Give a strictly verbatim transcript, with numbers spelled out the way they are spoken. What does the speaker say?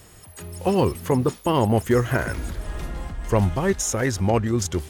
all from the palm of your hand. From bite-sized modules to